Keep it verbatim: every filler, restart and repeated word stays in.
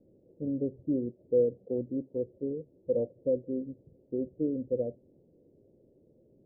In the feud where Cody portrays Rockstar Games' way to interact.